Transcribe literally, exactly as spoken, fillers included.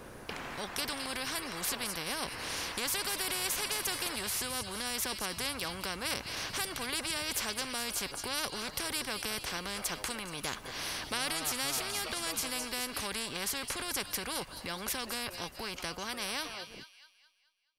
어깨동무를 한 모습인데요. 예술가들이 세계적인 뉴스와 문화에서 받은 영감을 한 볼리비아의 작은 마을 집과 울타리 벽에 담은 작품입니다. 마을은 지난 십 년 동안 진행된 거리 예술 프로젝트로 명성을 얻고 있다고 하네요.